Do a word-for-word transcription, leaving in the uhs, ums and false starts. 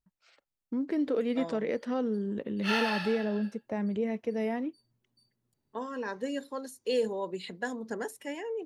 ممكن تقوليلي اه طريقتها ال- اللي هي العادية لو انت بتعمليها كده يعني؟ اه العادية خالص، ايه هو بيحبها متماسكة يعني